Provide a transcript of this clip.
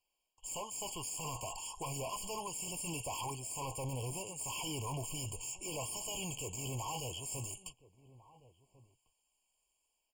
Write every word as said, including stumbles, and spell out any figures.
صلصة السلطة، وهي أفضل وسيلة لتحويل السلطة من غذاء صحي ومفيد إلى خطر كبير على جسدك.